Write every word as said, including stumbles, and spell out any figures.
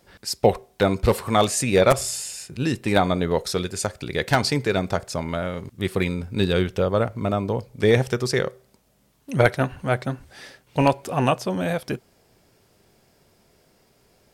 sporten professionaliseras lite grann nu också, lite sakteliga. Kanske inte i den takt som eh, vi får in nya utövare, men ändå. Det är häftigt att se. Verkligen, verkligen. Och något annat som är häftigt?